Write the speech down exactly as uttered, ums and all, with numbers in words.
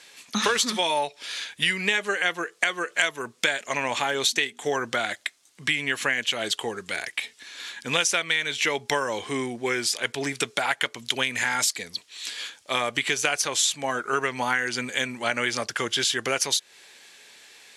First of all, you never, ever, ever, ever bet on an Ohio State quarterback being your franchise quarterback. Unless that man is Joe Burrow, who was, I believe, the backup of Dwayne Haskins. Uh, because that's how smart Urban Meyers, and, and I know he's not the coach this year, but that's how